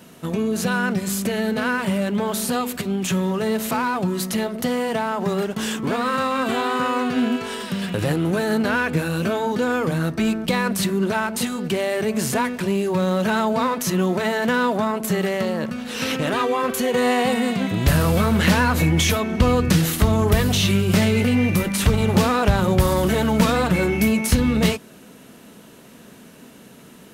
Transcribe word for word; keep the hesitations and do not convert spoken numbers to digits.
I was honest and I had more self-control. If I was tempted, I would run. Then when I got older, I began to lie to get exactly what I wanted when I wanted it, and I wanted it. Now I'm having trouble differentiating between what I want and what I need to make